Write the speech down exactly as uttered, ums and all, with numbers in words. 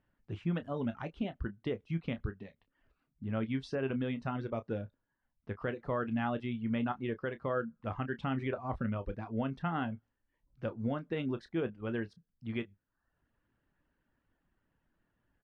The human element, I can't predict. You can't predict. You know, you've said it a million times about the the credit card analogy. You may not need a credit card a hundred times you get an offer in the mail, but that one time, that one thing looks good, whether it's you get